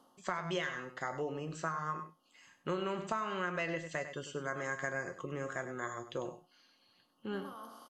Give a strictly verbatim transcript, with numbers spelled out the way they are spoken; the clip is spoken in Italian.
fa bianca, boh, mi fa non, non fa un bel effetto sulla mia car- col mio carnato. Mm. No,